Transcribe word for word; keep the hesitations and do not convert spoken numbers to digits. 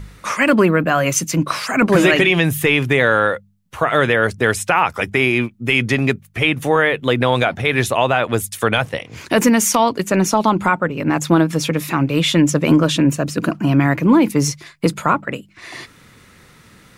incredibly rebellious. It's incredibly because they like, couldn't even save their or their their stock. Like they they didn't get paid for it. Like no one got paid. Just all that was for nothing. It's an assault. It's an assault on property, and that's one of the sort of foundations of English and subsequently American life is is property.